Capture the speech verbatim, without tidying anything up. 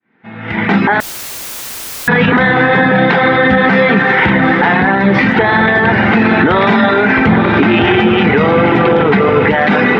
明日の色が